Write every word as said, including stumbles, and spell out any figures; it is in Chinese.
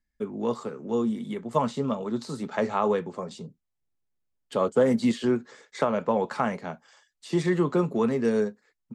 我很我也也不放心嘛，我就自己排查我也不放心，找专业技师上来帮我看一看。其实就跟国内的